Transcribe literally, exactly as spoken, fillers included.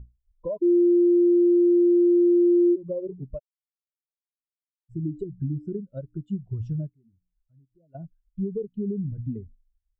रोगावर उपाय ग्लिसरीन अर्कची घोषणा केली आणि त्याला ट्युबरक्युलिन म्हटले.